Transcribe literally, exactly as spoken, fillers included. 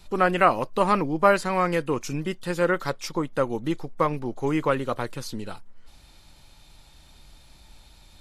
뿐 아니라 어떠한 우발 상황에도 준비태세를 갖추고 있다고 미 국방부 고위관리가 밝혔습니다.